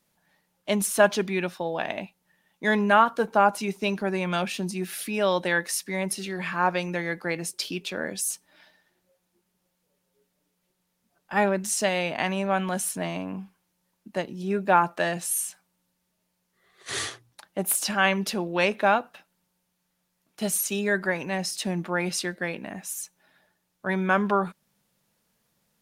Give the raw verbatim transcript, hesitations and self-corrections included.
in such a beautiful way. You're not the thoughts you think or the emotions you feel. They're experiences you're having. They're your greatest teachers. I would say, anyone listening, that you got this. It's time to wake up, to see your greatness, to embrace your greatness. Remember